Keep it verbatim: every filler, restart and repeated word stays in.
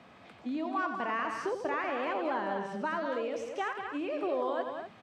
E um abraço para elas, Valesca e Rô.